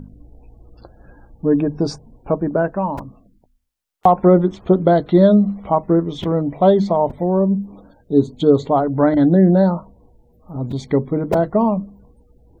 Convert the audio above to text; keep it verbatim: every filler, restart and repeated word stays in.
We'll get this puppy back on. Pop rivets put back in. Pop rivets are in place, all four of them. It's just like brand new now. I'll just go put it back on.